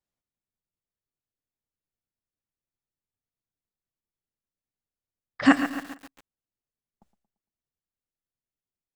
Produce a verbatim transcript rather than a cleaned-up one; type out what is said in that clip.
Ca-